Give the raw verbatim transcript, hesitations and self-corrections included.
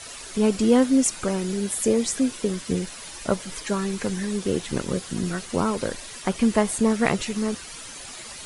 The idea of Miss Brandon seriously thinking of withdrawing from her engagement with Mark Wilder, I confess, never entered my